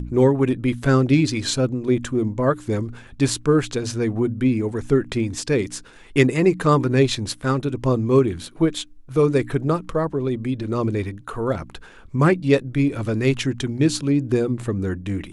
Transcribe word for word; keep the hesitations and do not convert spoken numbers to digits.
nor would it be found easy suddenly to embark them, dispersed as they would be over thirteen states, in any combinations founded upon motives which, though they could not properly be denominated corrupt, might yet be of a nature to mislead them from their duty.